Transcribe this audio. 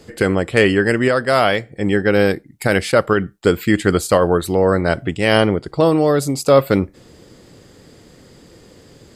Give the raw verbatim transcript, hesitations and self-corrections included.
him like, hey, you're going to be our guy, and you're going to kind of shepherd the future of the Star Wars lore, and that began with the Clone Wars and stuff, and